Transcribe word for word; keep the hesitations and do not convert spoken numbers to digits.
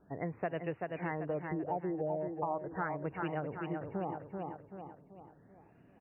instead of just trying to be everywhere all the time, which we know we know.